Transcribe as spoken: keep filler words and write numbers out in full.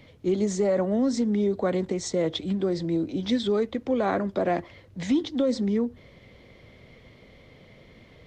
Eles eram onze mil e quarenta e sete em dois mil e dezoito e pularam para vinte e dois mil